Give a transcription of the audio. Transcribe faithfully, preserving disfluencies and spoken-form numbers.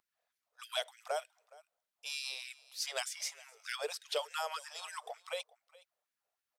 lo voy a comprar. Y sin así, sin haber escuchado nada más del libro, lo compré.